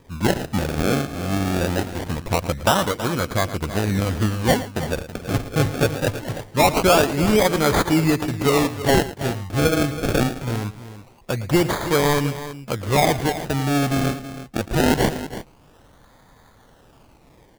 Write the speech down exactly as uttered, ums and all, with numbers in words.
this man, and we're not going to talk about it, we're going to talk to the very man who wrote the book. But uh, we have in our studio today both a good, a good friend, a graduate from Moody, a poet,